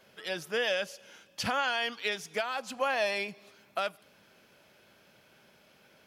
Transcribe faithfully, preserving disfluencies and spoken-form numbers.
is this: time is God's way of